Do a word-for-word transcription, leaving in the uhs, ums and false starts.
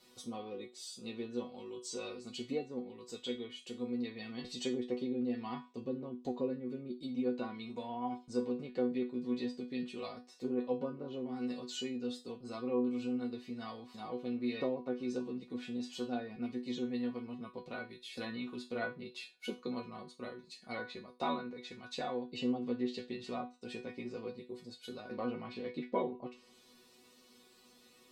Mavericks nie wiedzą o Luce, znaczy wiedzą o Luce czegoś, czego my nie wiemy. Jeśli czegoś takiego nie ma, to będą pokoleniowymi idiotami, bo zawodnika w wieku dwudziestu pięciu lat, który obandażowany od szyi do stóp zabrał drużynę do finałów, finałów N B A, to takich zawodników się nie sprzedaje. Nawyki żywieniowe można poprawić, trening usprawnić, wszystko można usprawnić, ale jak się ma talent, jak się ma ciało i się ma dwadzieścia pięć lat, to się takich zawodników nie sprzedaje, chyba że ma się jakiś powód.